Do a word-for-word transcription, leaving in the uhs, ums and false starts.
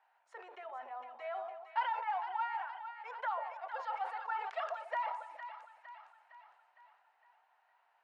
Você me deu o anel, não deu? Era meu, não era? Então, eu podia fazer com ele o que eu quisesse.